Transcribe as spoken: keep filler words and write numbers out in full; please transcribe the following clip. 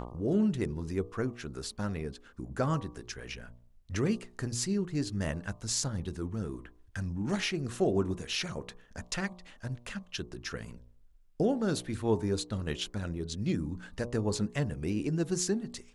warned him of the approach of the Spaniards who guarded the treasure, Drake concealed his men at the side of the road and, rushing forward with a shout, attacked and captured the train, almost before the astonished Spaniards knew that there was an enemy in the vicinity.